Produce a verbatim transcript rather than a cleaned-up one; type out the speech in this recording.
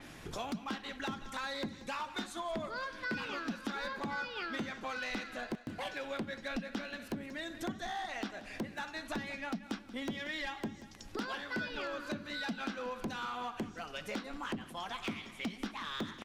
Come by the black tie, garbage soul. Now the stripe on me a bullet. Anyway, we girl, the girl them screaming to death. In that design, in your ear. What if you lose if you have no love now? Wrong with your mother for the ancestor.